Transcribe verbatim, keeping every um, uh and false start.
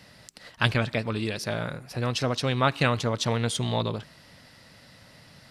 Anche perché, voglio dire, se, se non ce la facciamo in macchina non ce la facciamo in nessun modo.